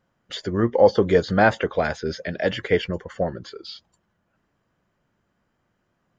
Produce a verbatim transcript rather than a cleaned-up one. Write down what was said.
The group also gives master classes and educational performances.